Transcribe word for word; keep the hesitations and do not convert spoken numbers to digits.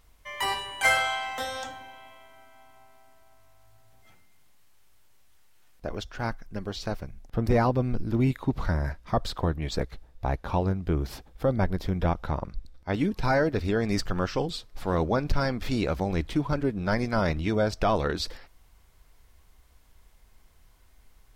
That was track number seven from the album Louis Couperin, Harpsichord Music by Colin Booth from Magnatune dot com. Are you tired of hearing these commercials? For a one-time fee of only two hundred ninety-nine U S dollars,